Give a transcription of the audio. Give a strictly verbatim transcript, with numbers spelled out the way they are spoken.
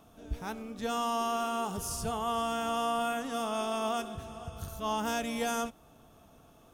پنجاه سال خواهریم